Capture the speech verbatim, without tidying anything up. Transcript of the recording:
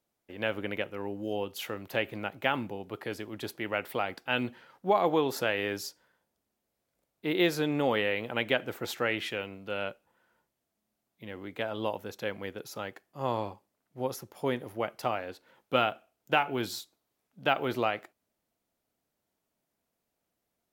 You're never going to get the rewards from taking that gamble because it would just be red flagged. And what I will say is, it is annoying, and I get the frustration that, you know, we get a lot of this, don't we? That's like, oh, what's the point of wet tires? But that was, that was like